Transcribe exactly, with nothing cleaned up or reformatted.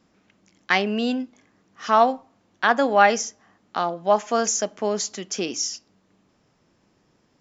I mean how otherwise are waffles supposed to taste